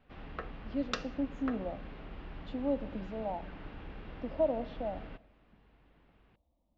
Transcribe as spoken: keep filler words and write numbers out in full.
Я же пошутила. Чего это ты взяла? Ты хорошая.